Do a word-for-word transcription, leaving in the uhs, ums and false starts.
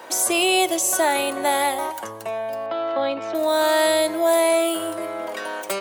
See the sign that points one way.